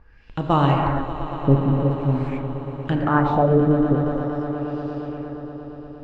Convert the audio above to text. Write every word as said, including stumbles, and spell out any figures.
Abide, and I shall rebuke it.